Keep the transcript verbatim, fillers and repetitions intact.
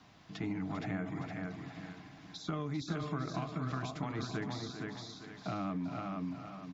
and what have you, what have you. So he says for often verse twenty-six, um, um,